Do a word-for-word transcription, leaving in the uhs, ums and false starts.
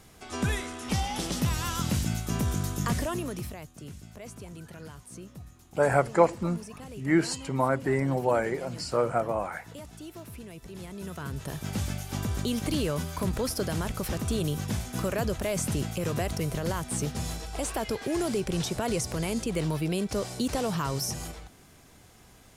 Acronimo di fretti, presti and intrallazzi. They have gotten used to my being away and so have I. È attivo fino ai primi anni novanta. Il trio, composto da Marco Frattini, Corrado Presti e Roberto Intrallazzi, è stato uno dei principali esponenti del movimento Italo House.